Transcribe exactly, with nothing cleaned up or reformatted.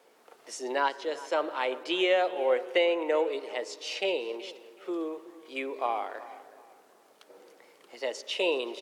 This is not just some idea or thing. No, it has changed who you are. It has changed